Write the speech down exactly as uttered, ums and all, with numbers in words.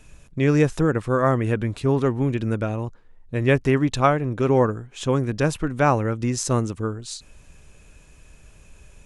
Nearly a third of her army had been killed or wounded in the battle, and yet they retired in good order, showing the desperate valor of these sons of hers.